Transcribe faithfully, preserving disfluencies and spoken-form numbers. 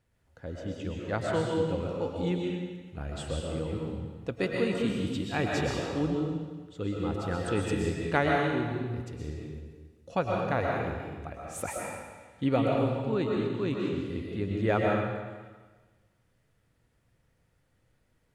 开始将耶稣基督的福音来宣扬。特别过去伊真爱食薰，所以嘛诚做一个解薰的一个劝解的大赛。希望通过伊过去的经验。